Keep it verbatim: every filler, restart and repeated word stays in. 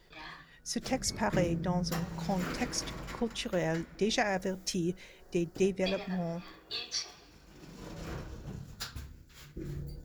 Ce texte paraît dans un contexte culturel déjà averti des développements.